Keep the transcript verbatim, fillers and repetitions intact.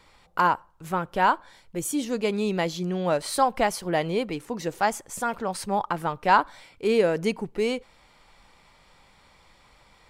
à vingt K, ben si je veux gagner, imaginons, cent K sur l'année, ben il faut que je fasse cinq lancements à vingt K et euh, découper